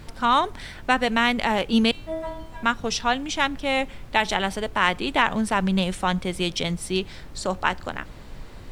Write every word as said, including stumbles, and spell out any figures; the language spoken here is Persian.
کام و به من ایمیل. من خوشحال میشم که در جلسات بعدی در اون زمینه فانتزی جنسی صحبت کنم.